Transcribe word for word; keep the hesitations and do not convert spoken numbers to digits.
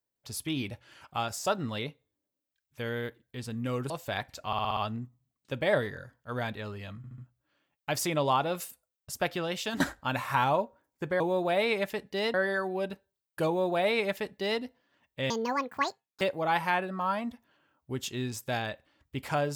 to speed, uh, suddenly there is a noticeable effect on the barrier around Ilium. I've seen a lot of speculation on how the barrier would go away if it did. The barrier would go away if it did. And, and no one quite hit what I had in mind, which is that because